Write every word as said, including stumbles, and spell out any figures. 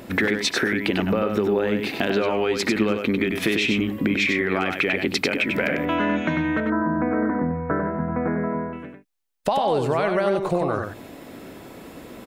Drake's Creek and above the lake. As always, good luck and good fishing. Be sure your life jacket's got your back. Fall is right around the corner.